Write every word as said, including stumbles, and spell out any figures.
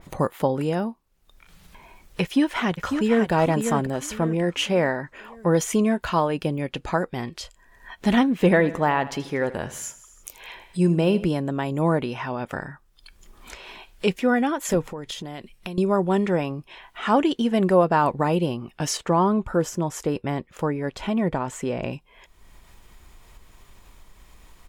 portfolio? If you have had if clear had guidance clear, on this clear, from your chair or a senior colleague in your department, then I'm very glad to hear this. You may be in the minority, however. If you are not so fortunate and you are wondering how to even go about writing a strong personal statement for your tenure dossier,